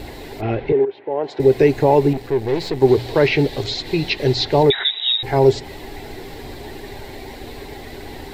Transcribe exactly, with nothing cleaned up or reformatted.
uh, in response to what they call the pervasive repression of speech and scholarship in Palestine.